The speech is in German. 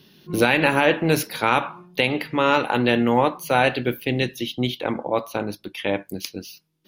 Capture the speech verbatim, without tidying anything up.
Sein erhaltenes Grabdenkmal an der Nordseite befindet sich nicht am Ort seines Begräbnisses.